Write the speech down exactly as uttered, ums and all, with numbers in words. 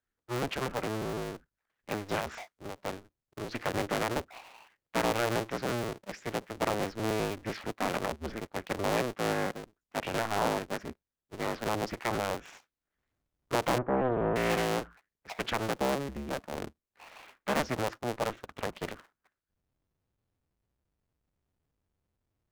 mucho por el, el jazz, ¿no? Pues, musicalmente hablando, pero realmente es un estilo que para mí es muy disfrutable, ¿no? Pues en cualquier momento, eh, estar relajado o algo así. Ya es una música más, no tanto eh, escuchando todo el día, todo, pero sí más como para estar tranquilo.